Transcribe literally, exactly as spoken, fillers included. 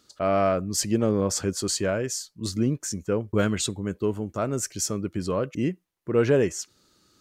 a nos seguir nas nossas redes sociais. Os links, então, o Emerson comentou, vão estar na descrição do episódio. E por hoje era isso.